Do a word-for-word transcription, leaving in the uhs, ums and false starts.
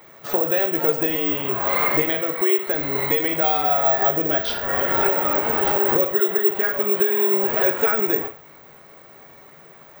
For them, because they they never quit and they made a, a good match. What will be happened in, at Sunday?